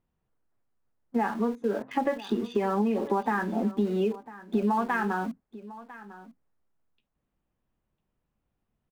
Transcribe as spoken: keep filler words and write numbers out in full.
两个字。它的体型有多大呢？比比猫大吗？比猫大吗？